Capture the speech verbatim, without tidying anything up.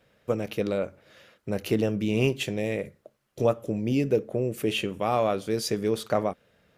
naquela, naquele ambiente, né? Com a comida, com o festival, às vezes você vê os cavalos.